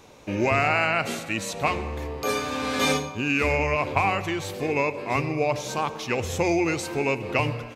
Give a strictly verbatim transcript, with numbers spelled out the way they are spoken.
Wasty skunk, your heart is full of unwashed socks, your soul is full of gunk.